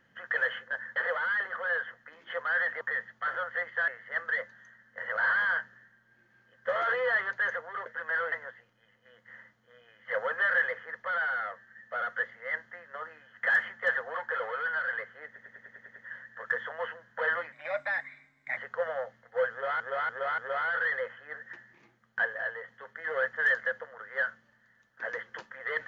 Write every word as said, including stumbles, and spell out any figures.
Que la chica ya se va, el hijo de su pinche madre, el día que pasan seis a diciembre, ya se va. Y todavía, yo te aseguro, primeros años, y, y, y se vuelve a reelegir para, para presidente, y no y casi te aseguro que lo vuelven a reelegir, porque somos un pueblo idiota, así como volvió a, volvió a, volvió a reelegir al, al estúpido este del Teto Murguía, al estupidez